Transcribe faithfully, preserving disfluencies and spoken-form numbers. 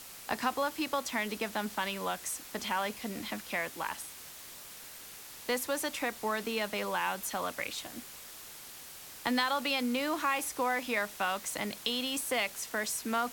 A couple of people turned to give them funny looks, but Tally couldn't have cared less. This was a trip worthy of a loud celebration. And that'll be a new high score here, folks, an eighty-six for Smoke